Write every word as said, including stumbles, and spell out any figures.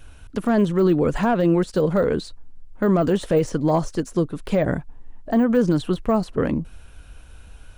The friends really worth having were still hers. Her mother's face had lost its look of care, and her business was prospering.